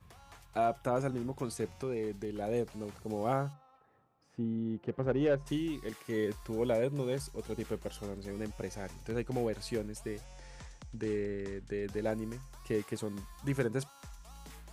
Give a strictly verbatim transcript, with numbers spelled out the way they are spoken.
adaptadas al mismo concepto de, de la Death Note, como va, si, ¿qué pasaría si el que tuvo la Death Note es otro tipo de persona, no sé, un empresario? Entonces hay como versiones de, de, de, del anime que, que son diferentes